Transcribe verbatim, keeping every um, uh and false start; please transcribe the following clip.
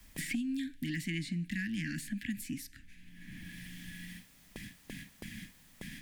Segno della sede centrale a San Francisco.